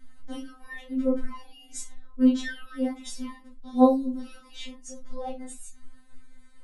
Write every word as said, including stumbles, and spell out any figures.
Like a version of proprieties, we generally understand the whole violations of politeness.